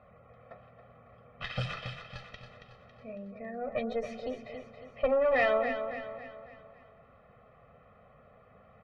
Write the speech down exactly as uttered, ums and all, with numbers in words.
There you go, and just keep pinning around.